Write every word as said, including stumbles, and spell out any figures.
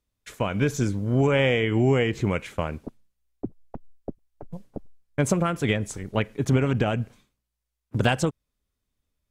fun. This is way, way too much fun. And sometimes, again, it's like, it's a bit of a dud, but that's okay.